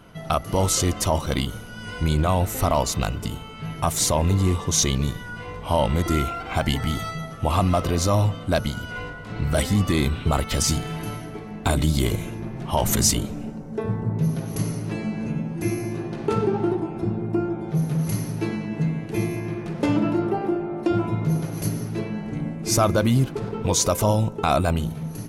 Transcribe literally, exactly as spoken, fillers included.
عباس طاهری، مینا فرازمندی، افسانه حسینی، حامد حبیبی، محمد رضا لبیب، وحید مرکزی، علی حافظی. سردبیر مصطفی اعلمی،